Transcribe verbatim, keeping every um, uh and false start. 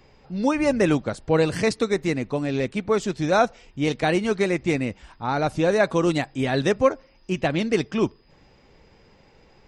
Muy bien de Lucas, por el gesto que tiene con el equipo de su ciudad y el cariño que le tiene a la ciudad de A Coruña y al Depor, y también del club.